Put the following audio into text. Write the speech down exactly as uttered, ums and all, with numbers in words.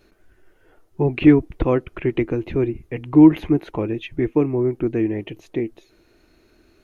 Ogiup taught critical theory at Goldsmiths College before moving to the United States.